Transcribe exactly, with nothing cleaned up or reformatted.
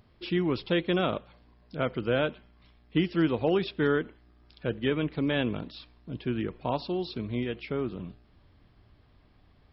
he was taken up. After that, he, through the Holy Spirit, had given commandments unto the apostles whom he had chosen.